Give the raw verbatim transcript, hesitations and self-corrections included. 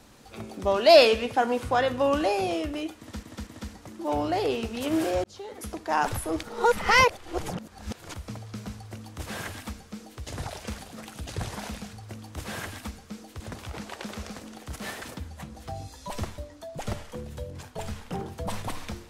Volevi farmi fuori, volevi. Volevi, invece, sto cazzo.